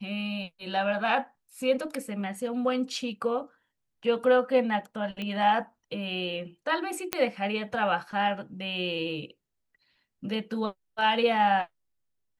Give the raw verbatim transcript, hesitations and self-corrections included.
Eh, la verdad, siento que se me hacía un buen chico. Yo creo que en la actualidad eh, tal vez sí te dejaría trabajar de, de tu área